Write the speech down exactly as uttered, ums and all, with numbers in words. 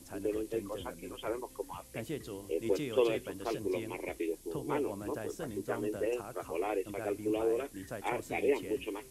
de momento hay cosas que no sabemos cómo hacer. Eh, pues todos estos cálculos más rápidos que humanos, ¿no? Pues básicamente extrapolar esta calculadora a tareas mucho más